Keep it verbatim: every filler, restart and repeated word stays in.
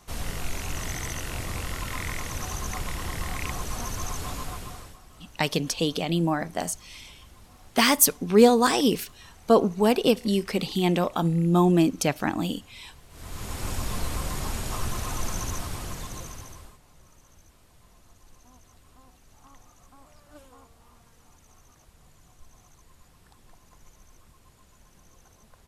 I can take any more of this. That's real life. But what if you could handle a moment differently?